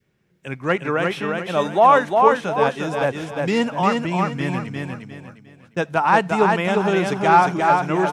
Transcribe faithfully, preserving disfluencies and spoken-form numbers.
in a great direction, and a large portion of that is that men aren't being men anymore. That the ideal manhood is a guy who has no